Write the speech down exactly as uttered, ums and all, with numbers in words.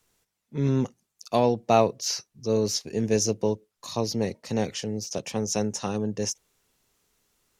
Mm, all about those invisible cosmic connections that transcend time and distance.